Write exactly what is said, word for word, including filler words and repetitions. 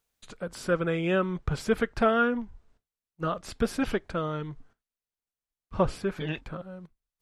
at seven a.m. Pacific time, not specific time, Pacific time.